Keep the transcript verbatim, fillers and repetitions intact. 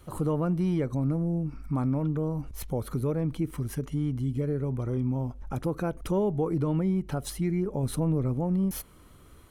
خداوندی یگانه و منان را سپاسگزاریم که فرصتی دیگری را برای ما عطا کرد تا با ادامه تفسیر آسان و روانی